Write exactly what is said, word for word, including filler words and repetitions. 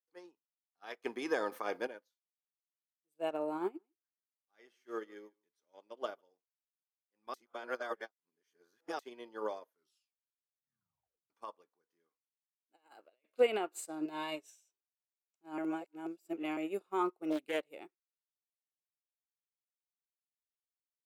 Me, I can be there in five minutes. Is that a line? I assure you, it's on the level. In my banner there down seen in your office. In public with you. Ah, but I clean up so nice. All right, I'm seminary. You honk when you get here.